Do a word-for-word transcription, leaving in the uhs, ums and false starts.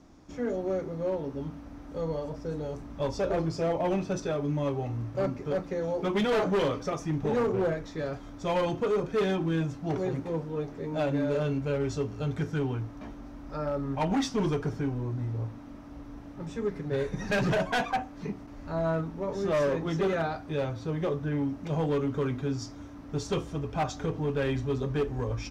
Sure, it'll work with all of them. Oh well, I'll say no. I'll say, I'll say I, I want to test it out with my one. Okay, but, okay well... But we know it works, that's the important thing. We know it works, yeah. So I'll put it up here with Wolflink, with Wolflink and, and, uh, and various other... and Cthulhu. Um, I wish there was a Cthulhu amiibo. I'm sure we could make um, what we so we so yeah. yeah, so we got to do a whole load of recording because the stuff for the past couple of days was a bit rushed.